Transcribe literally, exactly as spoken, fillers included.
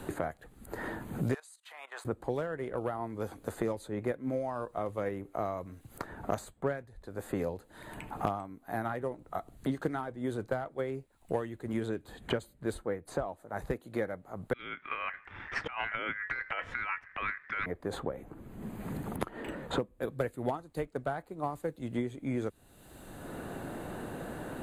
effect. This changes the polarity around the, the field, so you get more of a, um, a spread to the field. Um, and I don't. Uh, you can either use it that way, or you can use it just this way itself. And I think you get a, a better it this way. So, but if you want to take the backing off it, you use, you use a